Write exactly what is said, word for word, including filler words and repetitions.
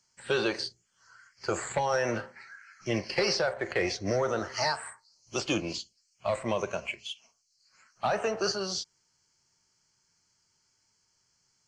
physics to find, in case after case, more than half the students are from other countries. I think this is